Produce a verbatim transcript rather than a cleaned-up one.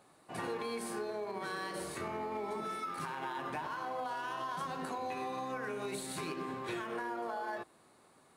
クリスマス体は凍るし花は